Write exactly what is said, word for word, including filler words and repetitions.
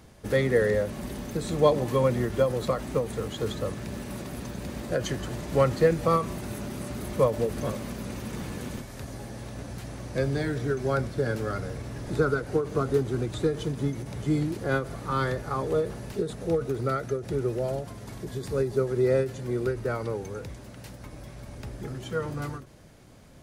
bait area. This is what will go into your double suck filter system. That's your one ten pump, twelve volt pump. And there's your one ten running. Just have that cord plugged into an extension G F I outlet. This cord does not go through the wall. It just lays over the edge and you lid down over it. Your serial number.